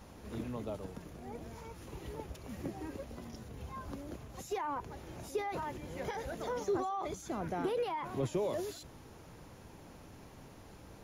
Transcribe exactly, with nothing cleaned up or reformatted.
いるのだろう。小小叔公，很小的，给你。我说。